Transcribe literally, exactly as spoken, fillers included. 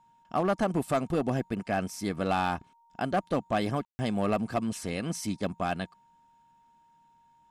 เอาละท่านผู้ฟังเพื่อบ่ให้เป็นการเสียเวลาอันดับต่อไปเฮาให้หมอลำคำแสนสีจำปานะ